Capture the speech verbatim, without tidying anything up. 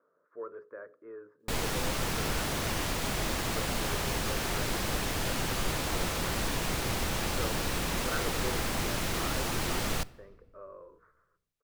for this deck is so when I think of